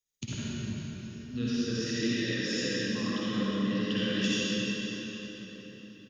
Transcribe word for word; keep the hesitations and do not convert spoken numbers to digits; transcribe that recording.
The specific epithet "martyrum" is a traditional.